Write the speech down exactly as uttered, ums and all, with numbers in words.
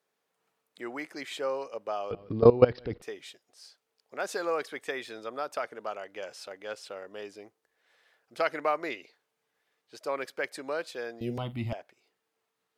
your weekly show about low expectations. When I say low expectations, I'm not talking about our guests. Our guests are amazing. I'm talking about me. Just don't expect too much and you might be happy.